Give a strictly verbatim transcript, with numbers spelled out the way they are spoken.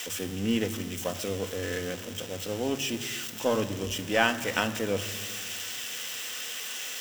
femminile, quindi quattro, eh, appunto, quattro voci, un coro di voci bianche, anche lo